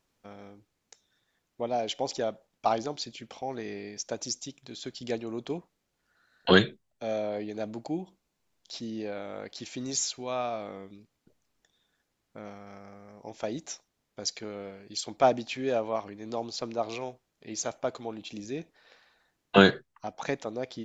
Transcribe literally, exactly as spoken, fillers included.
Euh, voilà, je pense qu'il y a, par exemple, si tu prends les statistiques de ceux qui gagnent au loto, Oui, euh, il y en a beaucoup qui, euh, qui finissent soit euh, euh, en faillite parce qu'ils ne sont pas habitués à avoir une énorme somme d'argent et ils savent pas comment l'utiliser. oui, Après, tu en as qui